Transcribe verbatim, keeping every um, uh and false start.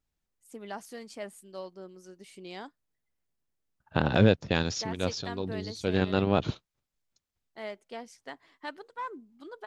Simülasyon içerisinde olduğumuzu düşünüyor. Ha, evet yani simülasyonda Gerçekten olduğumuzu böyle söyleyenler şeylere. var. Evet, gerçekten. Ha bunu ben bunu